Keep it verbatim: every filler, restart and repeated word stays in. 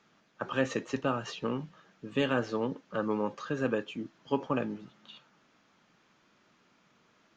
Après cette séparation, Verazon, un moment très abattu, reprend la musique.